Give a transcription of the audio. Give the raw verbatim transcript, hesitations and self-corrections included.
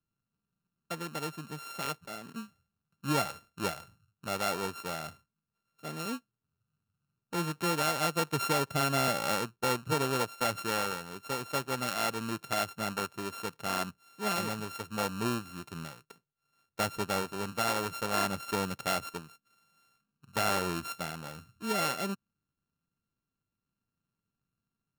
everybody could just surf them. Yeah, yeah. No, that was, uh... funny? It was good. I, I thought the show kind of, uh, they put a little fresh air in it. So it's like when they add a new cast member to a sitcom, right. And then there's just more moves you can make. That's what that was. When Valerie Solanas joined the cast of Valerie's Family. Yeah, and